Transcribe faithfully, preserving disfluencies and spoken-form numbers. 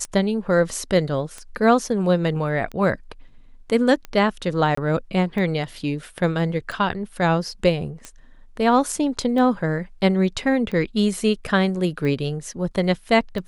stunning whir of spindles, girls and women were at work. They looked after Lyra and her nephew from under cotton-frowsed bangs. They all seemed to know her, and returned her easy, kindly greetings with an effect of